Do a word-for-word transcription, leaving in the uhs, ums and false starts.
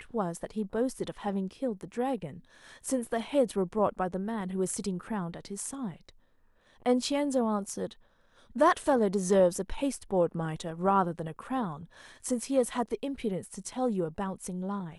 fact was that he boasted of having killed the dragon, since the heads were brought by the man who was sitting crowned at his side. And Qianzhou answered, "That fellow deserves a pasteboard mitre rather than a crown, since he has had the impudence to tell you a bouncing lie."